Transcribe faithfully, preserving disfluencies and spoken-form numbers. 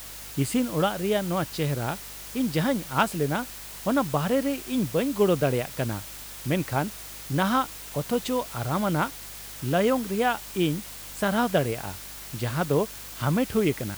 ᱤᱥᱤᱱ ᱚᱲᱟᱜ ᱨᱮᱭᱟᱜ ᱱᱚᱶᱟ ᱪᱮᱦᱨᱟ, ᱤᱧ ᱡᱟᱦᱟᱸᱧ ᱟᱸᱥ ᱞᱮᱱᱟ ᱚᱱᱟ ᱵᱟᱦᱨᱮ ᱨᱮ ᱤᱧ ᱵᱟᱹᱧ ᱜᱚᱲᱚ ᱫᱟᱲᱮᱭᱟᱜ ᱠᱟᱱᱟ, ᱢᱮᱱᱠᱷᱟᱱ ᱱᱟᱦᱟᱜ ᱚᱛᱷᱚᱪᱚ ᱟᱨᱟᱢᱟᱱᱟᱜ ᱞᱟᱭᱚᱝ ᱨᱮᱭᱟᱜ ᱤᱧ ᱥᱟᱨᱦᱟᱣ ᱫᱟᱲᱮᱭᱟᱜᱼᱟ ᱡᱟᱦᱟᱸ ᱫᱚ ᱦᱟᱢᱮᱴ ᱦᱩᱭ ᱟᱠᱟᱱᱟ ᱾